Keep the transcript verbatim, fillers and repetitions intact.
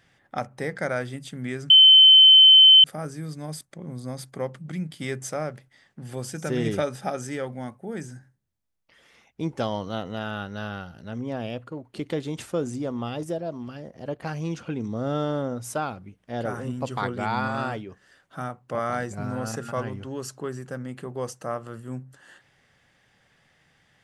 Até, cara, a gente mesmo fazia os nossos, os nossos próprios brinquedos, sabe? Você também Sei. fa- fazia alguma coisa? Então, na, na, na, na minha época, o que que a gente fazia mais era, mais, era carrinho de rolimã, sabe? Era um Carrinho de rolimã. papagaio, Rapaz, nossa, você falou papagaio. duas coisas aí também que eu gostava, viu?